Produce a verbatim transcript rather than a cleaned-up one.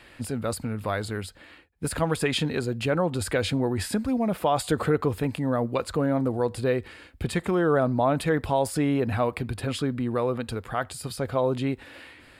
as investment advisors. This conversation is a general discussion where we simply want to foster critical thinking around what's going on in the world today, particularly around monetary policy and how it could potentially be relevant to the practice of psychology.